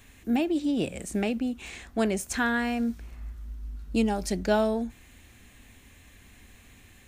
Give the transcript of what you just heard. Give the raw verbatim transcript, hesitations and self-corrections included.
maybe he is. Maybe when it's time, you know, to go,